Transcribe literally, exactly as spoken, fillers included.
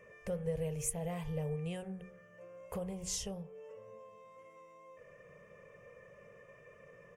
donde realizarás la unión con el yo.